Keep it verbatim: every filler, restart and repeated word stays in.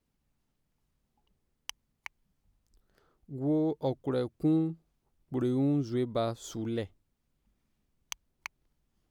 Gwo oklue kun kpɛrɛu nzue ba sulɛ.